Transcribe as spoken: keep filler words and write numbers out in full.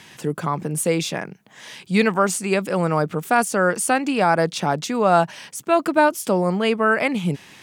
through compensation. University of Illinois professor Sundiata Chajua spoke about stolen labor and hinted